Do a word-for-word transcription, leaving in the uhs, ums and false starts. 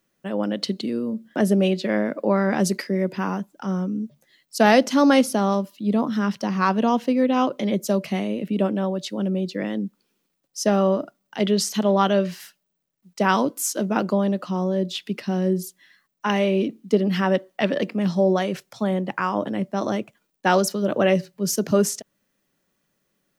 I wanted to do as a major or as a career path. Um, so I would tell myself, you don't have to have it all figured out, and it's okay if you don't know what you want to major in. So I just had a lot of doubts about going to college because I didn't have it like my whole life planned out, and I felt like that was what I was supposed to.